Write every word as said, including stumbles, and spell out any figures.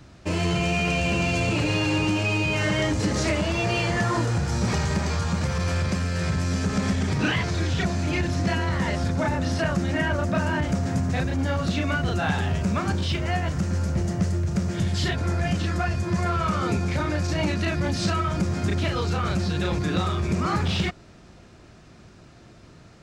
Grab yourself an alibi. Heaven knows your mother lied. Munch it. Separate your right from wrong. Come and sing a different song. The kettle's on, so don't be long. Munch it.